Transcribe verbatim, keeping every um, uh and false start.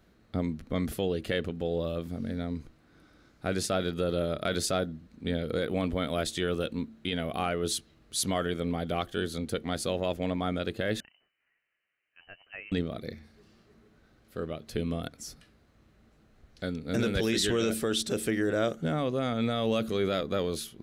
I'm I'm fully capable of. I mean, I'm. I decided that uh, I decided, you know, at one point last year that, you know, I was smarter than my doctors and took myself off one of my medications. Anybody for about two months. And, and, and the police were the first to figure it out? No, no, no. Luckily, that that was